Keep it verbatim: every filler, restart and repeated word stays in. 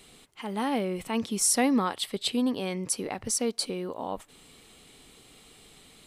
Hello, thank you so much for tuning in to episode two of